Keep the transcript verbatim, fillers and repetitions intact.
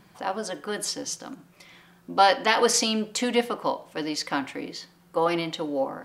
That was a good system. But that would seem too difficult for these countries going into war.